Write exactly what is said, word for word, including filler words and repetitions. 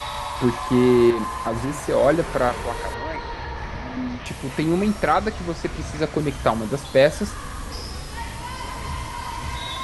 Porque às vezes você olha para a placa-mãe e, tipo, tem uma entrada que você precisa conectar uma das peças